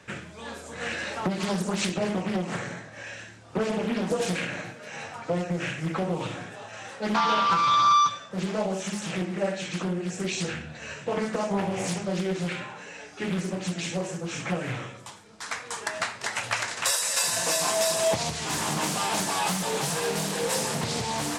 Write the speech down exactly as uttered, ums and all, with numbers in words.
Jak ja właśnie będę biją, będę biją zawsze, będę nikogo emigrantów, pożegnał od wszystkich emigranców, gdziekolwiek jesteście. Pamiętam o was, mam nadzieję, że kiedyś zobaczymy się was w naszym kraju.